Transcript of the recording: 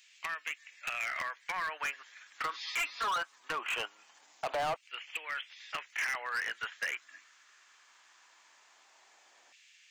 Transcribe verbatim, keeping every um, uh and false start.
are, be, uh, are borrowing from ignorant notions about the source of power in the state.